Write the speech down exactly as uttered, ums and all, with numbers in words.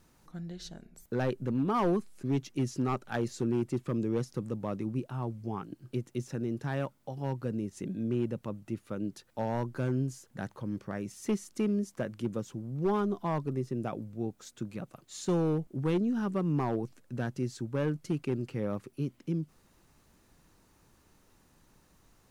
conditions. Like the mouth, which is not isolated from the rest of the body, we are one. It is an entire organism made up of different organs that comprise systems that give us one organism that works together. So when you have a mouth that is well taken care of, it improves